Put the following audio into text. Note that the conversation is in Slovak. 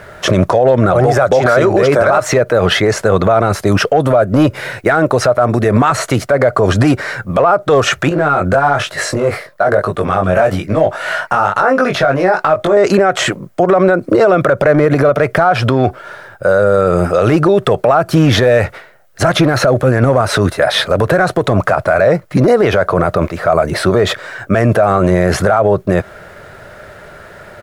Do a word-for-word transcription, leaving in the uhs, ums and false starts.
kolom na Oni začínajú už dvadsiateho šiesteho dvanásteho už o dva dní. Janko sa tam bude mastiť tak ako vždy. Blato, špina, dážď, sneh, tak ako to máme radi. No a Angličania, a to je ináč podľa mňa nie len pre Premier League, ale pre každú e, ligu to platí, že začína sa úplne nová súťaž, lebo teraz po tom Katare ty nevieš, ako na tom tí chalani sú, vieš, mentálne, zdravotne.